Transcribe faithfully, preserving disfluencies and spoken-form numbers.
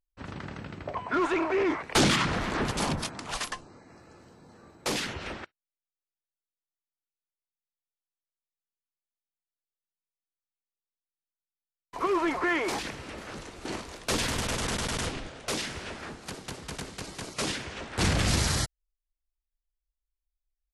Losing B! Losing B!